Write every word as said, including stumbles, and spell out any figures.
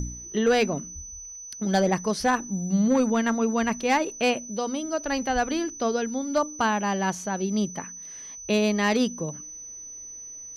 Luego, una de las cosas muy buenas, muy buenas que hay es domingo treinta de abril, todo el mundo para la Sabinita en Arico.